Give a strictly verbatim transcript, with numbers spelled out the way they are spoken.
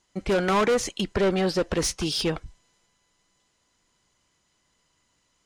honores y premios de prestigio.